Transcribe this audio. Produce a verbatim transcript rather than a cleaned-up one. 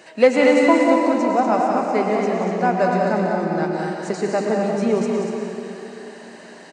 Les éléphants de Côte d'Ivoire affrontent les lions indomptables du Cameroun. C'est cet après-midi au